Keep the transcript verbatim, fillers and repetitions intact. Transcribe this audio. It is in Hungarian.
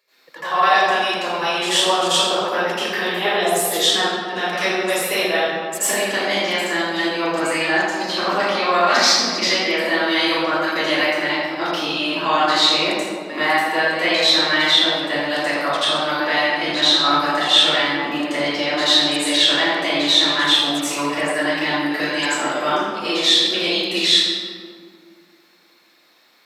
Ha beletanító ma így is olvasod, akkor neki könnyebb lesz, és nem, nem kerül veszélybe. Szerintem egyértelműen jobb az élet, hogyha valaki olvas, és egyértelműen jobb annak a gyereknek, aki hall mesét, mert teljesen más területek kapcsolnak be egy mesehallgatás során, mint egy mesenézés során, teljesen más funkciók kezdenek el működni az agyban, és ugye itt is